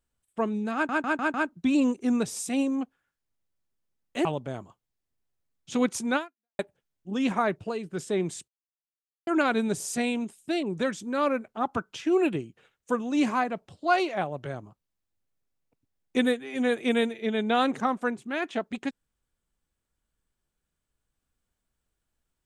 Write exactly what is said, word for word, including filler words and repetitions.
from not, not, not, not being in the same Alabama. So it's not that Lehigh plays the same sport. They're not in the same thing. There's not an opportunity for Lehigh to play Alabama in a, in a, in a, in a non-conference matchup because